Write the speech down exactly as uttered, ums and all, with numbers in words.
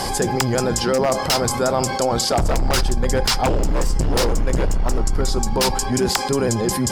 Take me on the drill, I promise that I'm throwing shots. I'm merchant, nigga. I won't mess you up, nigga. I'm the principal, you the student. If you